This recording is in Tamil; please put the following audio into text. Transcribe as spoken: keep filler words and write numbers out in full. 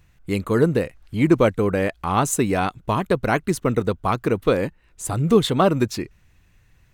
என் குழந்தை ஈடுபாட்டோட ஆசையா பாட்ட பிராக்டிஸ் பண்றத பாக்கறப்ப சந்தோஷமா இருந்துச்சு.